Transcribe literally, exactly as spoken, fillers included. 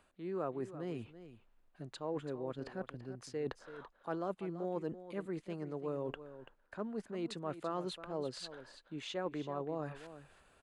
You are with me," and told her what had happened, and said, "I love you more than everything in the world. Come with me to my father's palace. You shall be my wife."